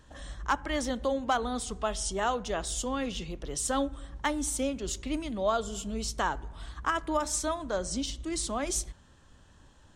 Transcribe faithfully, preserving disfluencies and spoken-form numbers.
apresentou um balanço parcial de ações de repressão a incêndios criminosos no estado. A atuação das instituições